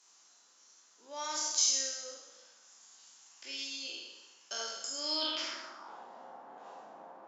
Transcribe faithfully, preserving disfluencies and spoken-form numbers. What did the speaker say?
was to be a good